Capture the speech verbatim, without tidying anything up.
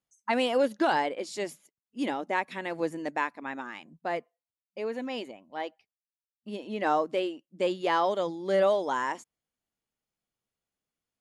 I mean, it was good. It's just, you know, that kind of was in the back of my mind, but it was amazing. Like, you, you know, they, they yelled a little less.